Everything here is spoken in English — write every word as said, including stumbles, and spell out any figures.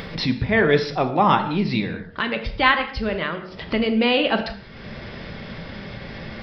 to Paris a lot easier. I'm ecstatic to announce that in May of